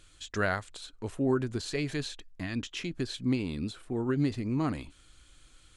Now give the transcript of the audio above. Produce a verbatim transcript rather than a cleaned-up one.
Drafts afford the safest and cheapest means for remitting money.